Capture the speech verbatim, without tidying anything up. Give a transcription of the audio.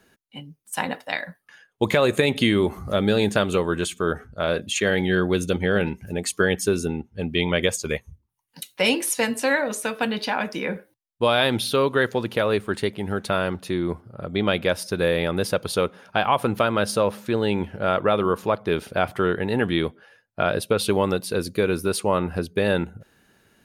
and sign up there. Well, Kelly, thank you a million times over just for uh, sharing your wisdom here and, and experiences and, and being my guest today. Thanks, Spencer. It was so fun to chat with you. Well, I am so grateful to Kelly for taking her time to uh, be my guest today on this episode. I often find myself feeling uh, rather reflective after an interview, uh, especially one that's as good as this one has been.